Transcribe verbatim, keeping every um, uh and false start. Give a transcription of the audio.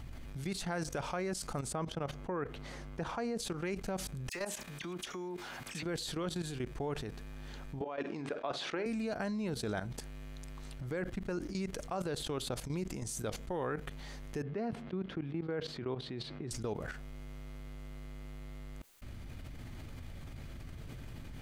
which has the highest consumption of pork, the highest rate of death due to liver cirrhosis reported, while in the Australia and New Zealand, where people eat other sorts of meat instead of pork, the death due to liver cirrhosis is lower.